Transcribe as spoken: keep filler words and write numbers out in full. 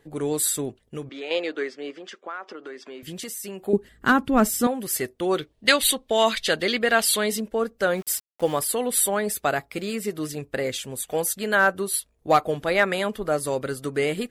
Grosso. No biênio dois mil e vinte e quatro a dois mil e vinte e cinco, a atuação do setor deu suporte a deliberações importantes, como as soluções para a crise dos empréstimos consignados, o acompanhamento das obras do B R